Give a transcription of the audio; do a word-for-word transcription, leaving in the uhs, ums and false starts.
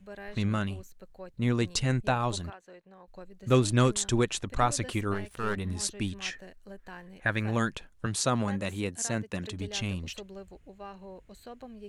me money, nearly ten thousand, those notes to which the prosecutor referred in his speech, having learnt from someone that he had sent them to be changed.